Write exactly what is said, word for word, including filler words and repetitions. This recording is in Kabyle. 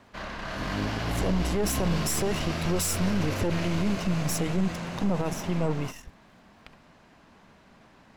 Tamedyaz tamensit yettwassnen deg talliyin timmensayin teqqen ɣer timawit.